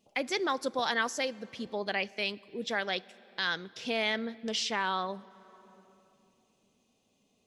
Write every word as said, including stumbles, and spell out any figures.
I did multiple, and I'll say the people that I think, which are like um, Kim, Michelle,